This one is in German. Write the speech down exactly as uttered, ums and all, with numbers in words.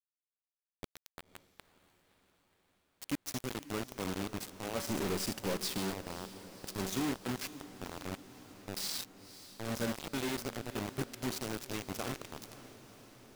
Es gibt sicherlich manchmal Lebensphasen oder Situationen, dass man so wünscht, dass man sein Bibellesen unter dem Rhythmus seines Lebens anpasst.